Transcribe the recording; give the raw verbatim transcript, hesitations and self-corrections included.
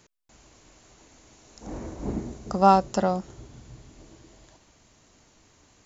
кватро